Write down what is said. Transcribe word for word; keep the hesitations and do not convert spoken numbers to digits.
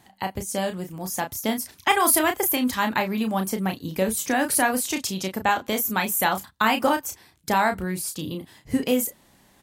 episode with more substance. And also at the same time, I really wanted my ego stroke. So I was strategic about this myself. I got Dara Brustein, who is